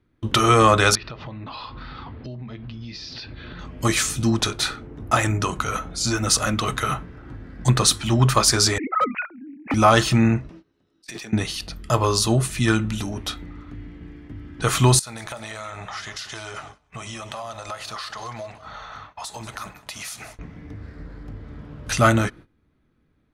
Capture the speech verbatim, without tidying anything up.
Und der, der sich davon nach oben ergießt, euch flutet. Eindrücke, Sinneseindrücke. Und das Blut, was ihr seht. Die Leichen seht ihr nicht, aber so viel Blut. Der Fluss in den Kanälen steht still, nur hier und da eine leichte Strömung aus unbekannten Tiefen. Kleine